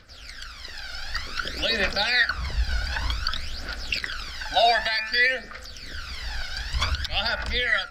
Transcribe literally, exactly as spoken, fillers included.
Lean it back. Lower back here. I'll have gear up